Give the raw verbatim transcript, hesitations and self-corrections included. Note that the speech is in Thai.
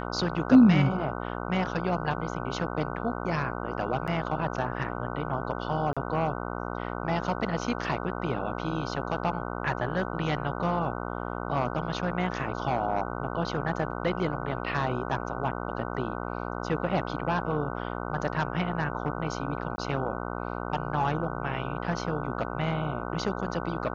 ส่วนอยู่กับแม่แม่เขายอมรับในสิ่งที่เชลเป็นทุกอย่างเลยแต่ว่าแม่เขาอาจจะหาเงินได้น้อยกว่าพ่อแล้วก็แม่เขาเป็นอาชีพขายก๋วยเตี๋ยวอ่ะพี่เชลก็ต้องอาจจะเลิกเรียนแล้วก็เออต้องมาช่วยแม่ขายของแล้วก็เชลน่าจะได้เรียนโรงเรียนไทยต่างจังหวัดปกติเชลก็แอบคิดว่าเออมันจะทำให้อนาคตในชีวิตของเชลมันน้อยลงไหมถ้าเชลอยู่กับแม่หรือเชลควรจะไปอยู่กับ